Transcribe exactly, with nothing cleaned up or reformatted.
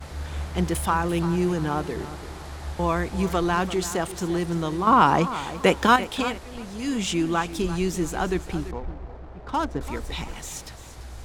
and defiling you and others. Or you've allowed yourself to live in the lie that God can't really use you like he uses other people because of your past.